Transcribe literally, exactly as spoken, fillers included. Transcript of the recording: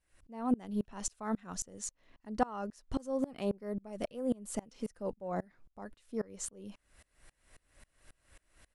Now and then he passed farmhouses, and dogs, puzzled and angered by the alien scent his coat bore, barked furiously.